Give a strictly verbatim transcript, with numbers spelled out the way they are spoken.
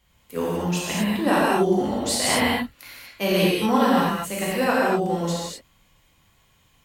työuupumukseen. Eli molemmat sekä työuupumus